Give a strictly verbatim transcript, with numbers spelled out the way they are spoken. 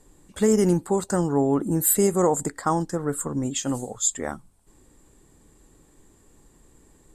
He played an important role in favor of the Counter-Reformation of Austria.